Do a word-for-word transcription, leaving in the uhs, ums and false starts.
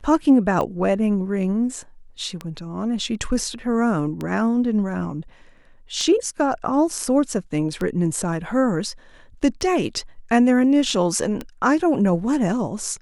Talking about wedding rings, she went on as she twisted her own round and round. She's got all sorts of things written inside hers, the date and their initials, and I don't know what else.